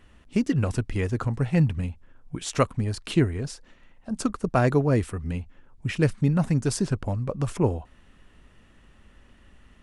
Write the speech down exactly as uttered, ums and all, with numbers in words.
He did not appear to comprehend me, which struck me as curious, and took the bag away from me, which left me nothing to sit upon but the floor.